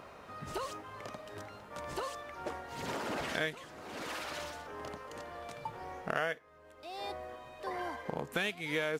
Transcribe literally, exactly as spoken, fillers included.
Hey. Alright. Well, thank you guys.